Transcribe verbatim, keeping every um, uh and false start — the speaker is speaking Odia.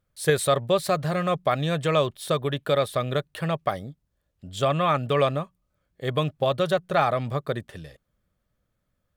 ସେ ସର୍ବସାଧାରଣ ପାନୀୟ ଜଳ ଉତ୍ସଗୁଡ଼ିକର ସଂରକ୍ଷଣ ପାଇଁ ଜନ ଆନ୍ଦୋଳନ ଏବଂ ପଦଯାତ୍ରା ଆରମ୍ଭ କରିଥିଲେ ।